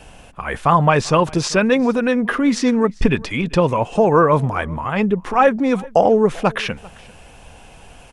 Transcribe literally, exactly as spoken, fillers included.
I found myself descending with an increasing rapidity till the horror of my mind deprived me of all reflection.